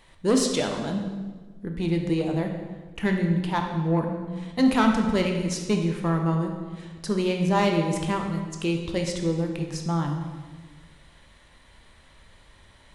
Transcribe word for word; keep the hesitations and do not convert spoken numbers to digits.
"This gentleman," repeated the other, turning to Captain Wharton, and contemplating his figure for a moment, till the anxiety of his countenance gave place to a lurking smile.